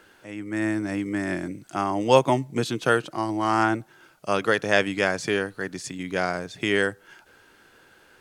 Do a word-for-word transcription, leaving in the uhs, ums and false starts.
Amen, amen. Um, welcome, Mission Church Online. Uh, great to have you guys here. Great to see you guys here.